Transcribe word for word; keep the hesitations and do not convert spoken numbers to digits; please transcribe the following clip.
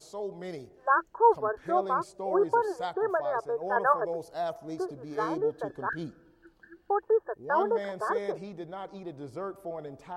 so many compelling stories of sacrifice in order for those athletes to be able to compete. One man said he did not eat a dessert for an entire